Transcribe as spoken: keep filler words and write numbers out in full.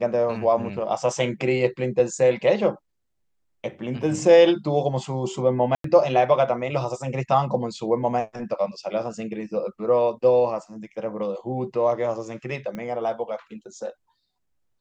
que antes jugaba mucho uh-huh. Assassin's Creed, Splinter Cell, que de hecho, Splinter uh-huh. Cell tuvo como su, su buen momento. En la época también los Assassin's Creed estaban como en su buen momento, cuando salió Assassin's Creed dos, Assassin's Creed Brotherhood, todos aquellos Assassin's Creed, también era la época de Splinter Cell.